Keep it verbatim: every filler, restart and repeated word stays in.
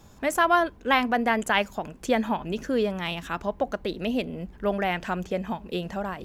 ไม่ทราบว่าแรงบันดาลใจของเทียนหอมนี่คือยังไงอะคะเพราะปกติไม่เห็นโรงแรมทำเทียนหอมเองเท่าไหร่